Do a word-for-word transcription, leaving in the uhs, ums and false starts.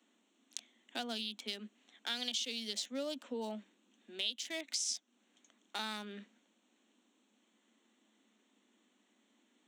Hello YouTube. I'm going to show you this really cool matrix. Um,